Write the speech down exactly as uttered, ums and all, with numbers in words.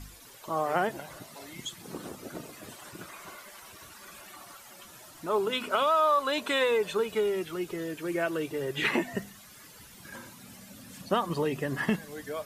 All right. No leak. Oh, leakage, leakage, leakage. We got leakage. Something's leaking. We got